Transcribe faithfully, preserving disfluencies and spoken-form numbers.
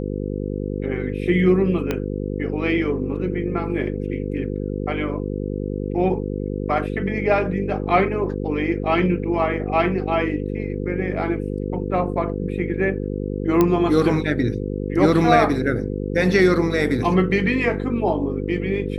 e, şey yorumladı. Bir olayı yorumladı bilmem ne. İşte, hani o, o başka biri geldiğinde aynı olayı, aynı duayı, aynı ayeti böyle hani çok daha farklı bir şekilde yorumlaması. Yorumlayabilir. Yoksa, yorumlayabilir evet. Bence yorumlayabilir. Ama birbirine yakın mı olmalı? Birbirine